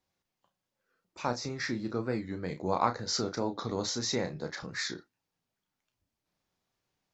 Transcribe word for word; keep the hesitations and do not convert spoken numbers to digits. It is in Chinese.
帕金是一个位于美国阿肯色州克罗斯县的城市。